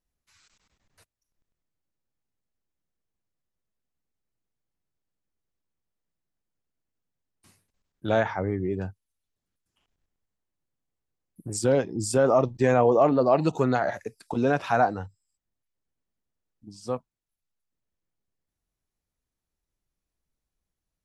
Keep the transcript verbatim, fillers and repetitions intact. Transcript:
لا يا حبيبي، ايه ده؟ ازاي ازاي الارض دي؟ لو الارض لو الارض كنا كلنا اتحرقنا. بالظبط.